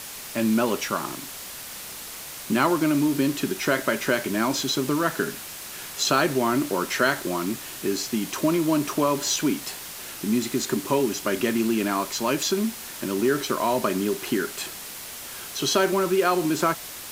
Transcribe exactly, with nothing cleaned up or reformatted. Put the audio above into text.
and Mellotron. Now we're going to move into the track-by-track analysis of the record. Side one, or track one, is the twenty-one twelve Suite. The music is composed by Geddy Lee and Alex Lifeson, and the lyrics are all by Neil Peart. So side one of the album is